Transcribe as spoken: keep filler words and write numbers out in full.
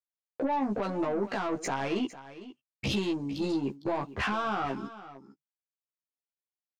光棍佬教仔，便宜獲貪。